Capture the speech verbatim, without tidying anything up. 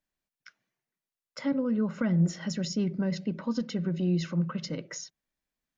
"Tell All Your Friends" has received mostly positive reviews from critics.